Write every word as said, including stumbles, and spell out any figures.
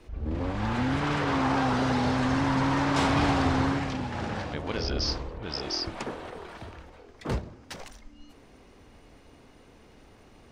Wait, what is this? What is this?